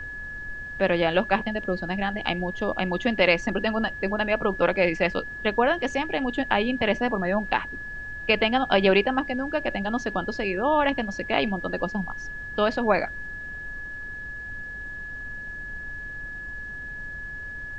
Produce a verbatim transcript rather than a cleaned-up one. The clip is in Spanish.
pero ya en los castings de producciones grandes hay mucho, hay mucho interés. Siempre tengo una, tengo una amiga productora que dice eso. Recuerden que siempre hay mucho, hay intereses de por medio de un casting. Que tengan, y ahorita más que nunca, que tengan no sé cuántos seguidores, que no sé qué, hay un montón de cosas más. Todo eso juega.